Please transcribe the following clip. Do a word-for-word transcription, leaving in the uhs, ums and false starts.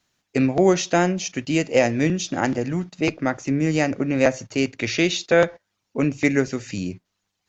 Im Ruhestand studiert er in München an der Ludwig-Maximilian-Universität Geschichte und Philosophie.